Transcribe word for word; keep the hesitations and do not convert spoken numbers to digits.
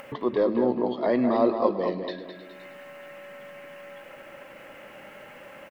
wird er nur noch einmal erwähnt.